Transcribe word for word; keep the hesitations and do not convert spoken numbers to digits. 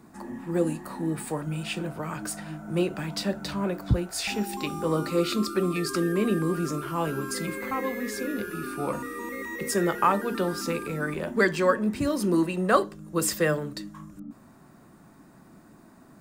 really cool formation of rocks made by tectonic plates shifting. The location's been used in many movies in Hollywood, so you've probably seen it before. It's in the Agua Dulce area, where Jordan Peele's movie Nope was filmed.